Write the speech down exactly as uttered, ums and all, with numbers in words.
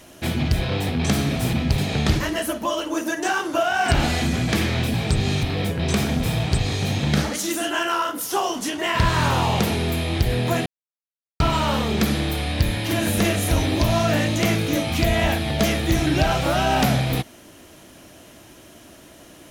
And there's a bullet with a number. She's an unarmed soldier now. But wrong, cause it's a war, and if you care, if you love her,